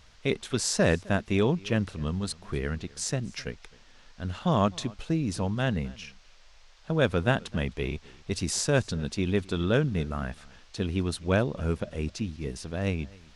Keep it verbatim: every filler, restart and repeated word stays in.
It was said that the old gentleman was queer and eccentric, and hard to please or manage. However that may be, it is certain that he lived a lonely life till he was well over eighty years of age.